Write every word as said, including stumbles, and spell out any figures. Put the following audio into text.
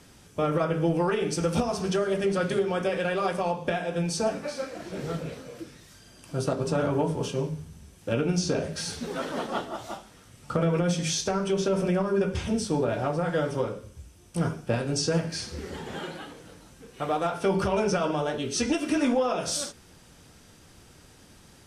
by a rabid wolverine, so the vast majority of things I do in my day-to-day life are better than sex. Where's that potato waffle, Sean? Better than sex. Can't anyone else, you stabbed yourself in the eye with a pencil there. How's that going for you? Ah, better than sex. How about that Phil Collins album I lent you? Significantly worse.